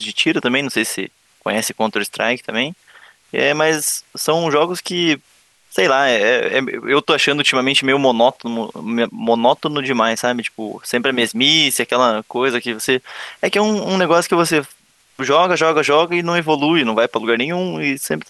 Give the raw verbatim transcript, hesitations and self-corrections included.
de tiro também, não sei se conhece Counter-Strike também. É, mas são jogos que, sei lá, é, é, eu tô achando ultimamente meio monótono, monótono demais, sabe? Tipo, sempre a mesmice, aquela coisa que você... É que é um, um negócio que você joga, joga, joga e não evolui, não vai pra lugar nenhum e sempre